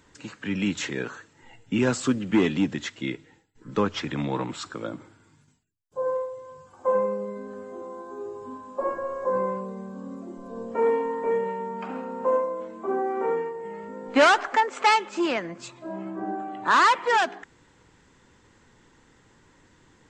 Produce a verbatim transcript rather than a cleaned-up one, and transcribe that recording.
о приличиях и о судьбе Лидочки, дочери Муромского. Петр Константинович, а, Петр?